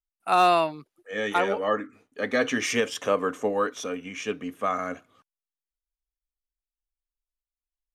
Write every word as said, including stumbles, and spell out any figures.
Um, yeah, yeah, I w- I've already, I got your shifts covered for it, so you should be fine.